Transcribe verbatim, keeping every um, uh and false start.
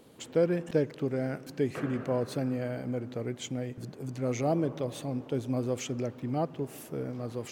Cztery, te, które w tej chwili po ocenie merytorycznej wdrażamy, to są, to jest Mazowsze dla Klimatu w Mazowszu.